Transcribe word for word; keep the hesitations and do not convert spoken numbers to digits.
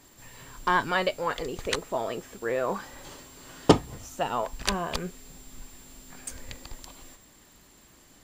Um, I didn't want anything falling through. So, um,